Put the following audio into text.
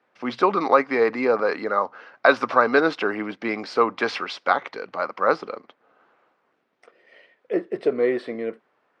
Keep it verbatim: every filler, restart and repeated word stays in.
We still didn't like the idea that, you know, as the prime minister, he was being so disrespected by the president. It, it's amazing. You know,